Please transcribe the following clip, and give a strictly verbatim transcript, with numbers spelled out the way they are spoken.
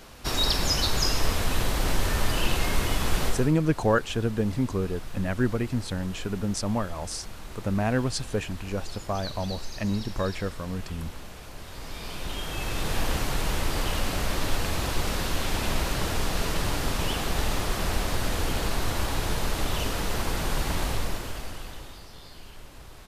Sitting of the court should have been concluded, and everybody concerned should have been somewhere else, but the matter was sufficient to justify almost any departure from routine.